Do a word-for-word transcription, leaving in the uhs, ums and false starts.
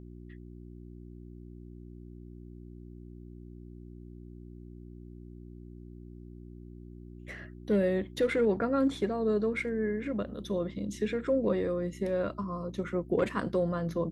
对，就是我刚刚提到的都是日本的作品，其实中国也有一些啊、就是国产动漫作